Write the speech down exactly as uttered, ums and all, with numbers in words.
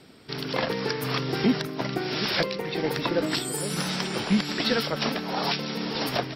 Pişirek pişirek pişirek pişirek pişirek pişirek